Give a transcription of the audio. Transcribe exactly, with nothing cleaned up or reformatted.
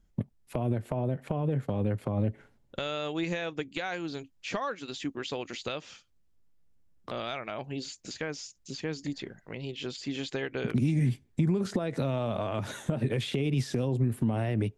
Father, father, father, father, father. Uh, we have the guy who's in charge of the super soldier stuff. Uh, I don't know. He's this guy's this guy's D tier. I mean, he's just he's just there to. He he looks like a a shady salesman from Miami.